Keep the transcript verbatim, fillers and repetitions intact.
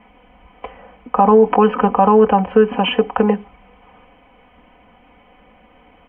Корова, польская корова танцует с ошибками.